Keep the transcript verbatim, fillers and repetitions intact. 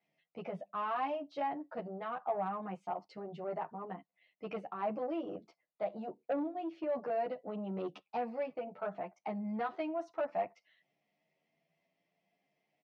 because I, Jen, could not allow myself to enjoy that moment because I believed that you only feel good when you make everything perfect, and nothing was perfect.